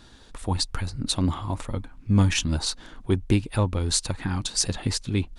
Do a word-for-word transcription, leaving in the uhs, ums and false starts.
voiced presence on the hearthrug, motionless, with big elbows stuck out, said hastily,